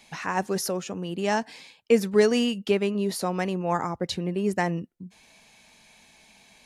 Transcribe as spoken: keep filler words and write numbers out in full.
have with social media is really giving you so many more opportunities than